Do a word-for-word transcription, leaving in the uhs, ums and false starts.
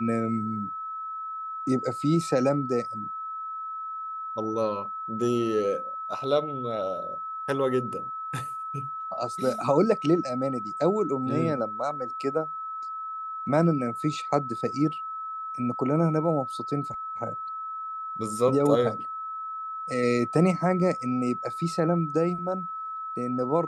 إن يبقى في سلام دائم. الله، دي أحلام آه، حلوة جدا. اصل هقول لك ليه الامانه دي. اول امنيه مم. لما اعمل كده معنى ان مفيش حد فقير، ان كلنا هنبقى مبسوطين في حياتنا. دي بالظبط، اول أيوه. حاجه. آه تاني حاجه ان يبقى في سلام دايما، لان برضه